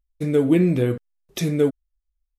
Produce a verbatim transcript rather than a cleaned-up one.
in the window, in the